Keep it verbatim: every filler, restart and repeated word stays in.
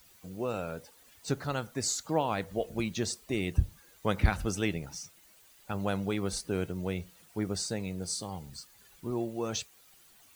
word to kind of describe what we just did when Kath was leading us and when we were stood and we, we were singing the songs. We were worshiping.